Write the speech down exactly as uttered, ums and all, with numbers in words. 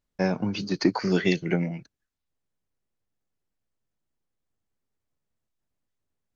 euh, envie de découvrir le monde.